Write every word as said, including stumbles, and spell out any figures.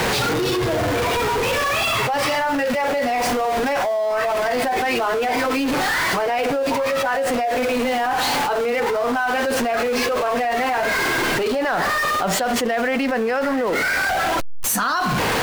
बस यार हम मिलते हैं अपने नेक्स्ट ब्लॉग में, और हमारे साथ में गानियाँ भी होगी, मनाई भी होगी, जो सारे सेलिब्रिटीज हैं यार। अब मेरे ब्लॉग में आ गए तो सेलिब्रिटी तो बन गए ना यार, देखिए ना, अब सब सेलिब्रिटी बन गए हो तुम लोग। साहब